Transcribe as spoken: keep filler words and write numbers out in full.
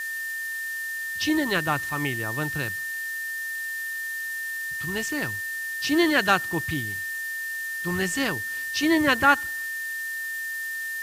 Cine ne-a dat familia, vă întreb? Dumnezeu. Cine ne-a dat copiii? Dumnezeu. Cine ne-a dat